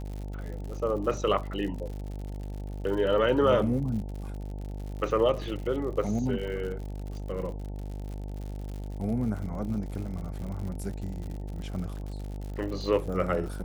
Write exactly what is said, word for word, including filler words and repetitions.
يعني مثلا مثل عبد الحليم برضه يعني انا مع اني ما عموما ما سمعتش الفيلم بس عموما مستغرب. عموما احنا قعدنا نتكلم عن افلام احمد زكي مش هنخلص بالظبط ده حقيقي.